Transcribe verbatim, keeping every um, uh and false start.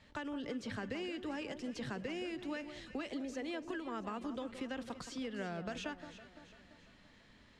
قانون الانتخابات وهيئة الانتخابات والميزانية كله مع بعضه، دونك في ظرف قصير برشا